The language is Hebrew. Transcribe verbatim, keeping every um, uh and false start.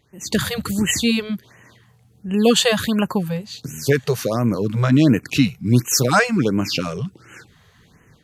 שטחים כבושים לא שייכים לכובש. זה תופעה מאוד מעניינת, כי מצרים למשל,